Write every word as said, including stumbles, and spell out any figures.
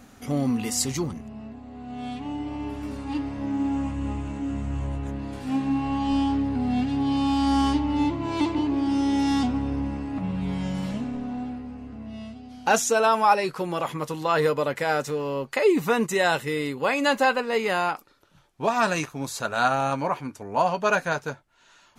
هم للسجون. السلام عليكم ورحمة الله وبركاته. كيف أنت يا أخي؟ وين أنت هذا الأيام؟ وعليكم السلام ورحمة الله وبركاته.